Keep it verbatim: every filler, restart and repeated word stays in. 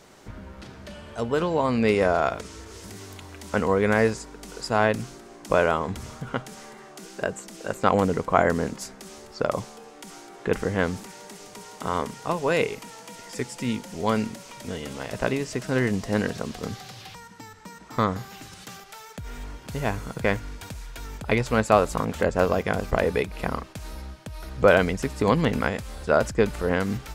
a little on the uh, unorganized side, but um, that's that's not one of the requirements. So good for him. Um, oh wait, sixty-one million. I thought he was six hundred ten or something. Huh. Yeah. Okay. I guess when I saw the Songstress, I was like, oh, it's probably a big account. But I mean, sixty-one million, my so that's good for him.